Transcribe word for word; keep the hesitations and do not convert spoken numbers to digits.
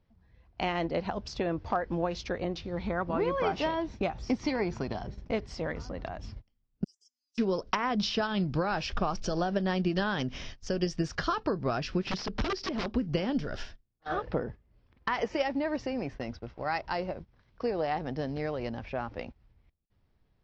and it helps to impart moisture into your hair while really you brush it. Really does? Yes. It seriously does? It seriously does. The actual Add Shine brush costs eleven ninety-nine. So does this copper brush, which is supposed to help with dandruff. Copper? I, see, I've never seen these things before. I, I have, clearly, I haven't done nearly enough shopping.